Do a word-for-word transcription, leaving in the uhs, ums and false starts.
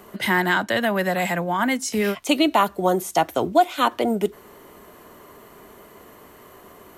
pan out there the way that I had wanted to. Take me back one step though. What happened between